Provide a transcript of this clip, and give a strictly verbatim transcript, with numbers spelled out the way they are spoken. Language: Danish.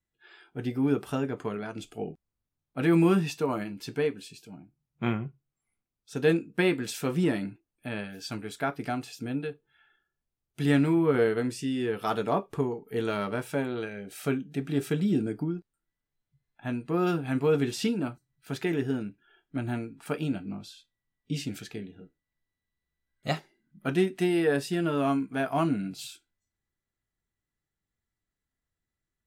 og de går ud og prædiker på alverdens sprog. Og det er jo modhistorien til Babels historien. Mm. Så den Babels forvirring, øh, som blev skabt i Gamle Testamente, bliver nu, øh, hvad man siger, rettet op på, eller i hvert fald, øh, for, det bliver forliget med Gud. Han både, han både velsigner forskelligheden, men han forener den også i sin forskellighed. Ja. Og det, det siger noget om, hvad åndens